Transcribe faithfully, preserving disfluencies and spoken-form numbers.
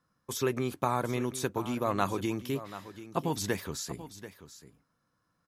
Posledních pár minut se podíval na hodinky a povzdechl si.